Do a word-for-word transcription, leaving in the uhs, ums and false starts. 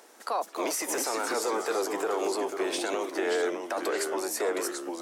Kop. My síce sa nachádzame teraz v Gitarovom múzeu v Piešťanoch, kde táto expozícia je